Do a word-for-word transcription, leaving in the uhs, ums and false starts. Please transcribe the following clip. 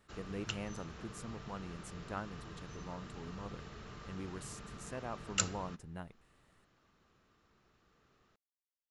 He had laid hands on a good sum of money and some diamonds which had belonged to her mother, and we were to set out for Milan tonight.